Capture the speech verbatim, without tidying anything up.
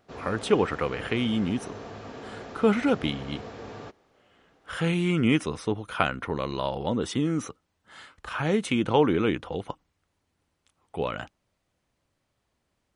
而就是这位黑衣女子。可是这比黑衣女子似乎看出了老王的心思，抬起头捋了捋头发，果然